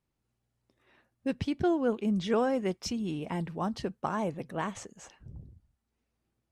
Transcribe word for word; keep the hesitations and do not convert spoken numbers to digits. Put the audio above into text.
The people will enjoy the tea and want to buy the glasses.